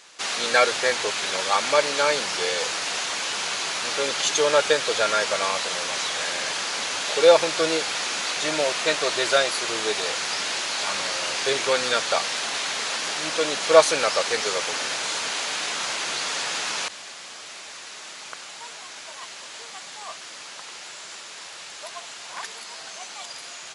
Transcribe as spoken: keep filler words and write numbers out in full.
になるテントっていうのがあんまりないんで、本当に貴重なテントじゃないかなと思いますね。これは本当に自分もテントをデザインする上であの勉強になった、本当にプラスになったテントだと思います。